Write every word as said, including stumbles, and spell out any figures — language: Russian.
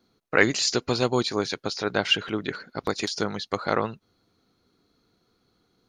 Правительство позаботилось о пострадавших людях, оплатив стоимость похорон.